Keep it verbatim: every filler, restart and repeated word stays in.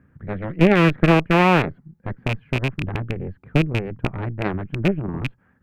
because your ears could help your eyes. Excess sugar from diabetes could lead to eye damage and vision loss,